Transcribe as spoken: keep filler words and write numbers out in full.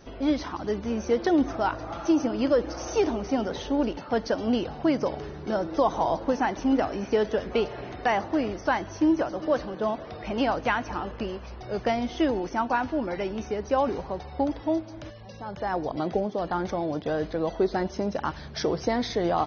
日常的这些政策啊，进行一个系统性的梳理和整理汇总，呃，做好汇算清缴一些准备。在汇算清缴的过程中，肯定要加强给呃跟税务相关部门的一些交流和沟通。像在我们工作当中，我觉得这个汇算清缴啊，首先是要